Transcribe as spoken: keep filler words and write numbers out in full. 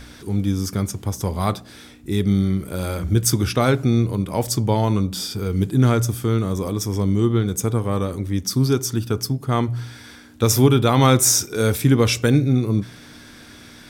um dieses ganze Pastorat eben äh, mitzugestalten und aufzubauen und äh, mit Inhalt zu füllen, also alles, was an Möbeln et cetera da irgendwie zusätzlich dazu kam. Das wurde damals äh, viel über Spenden und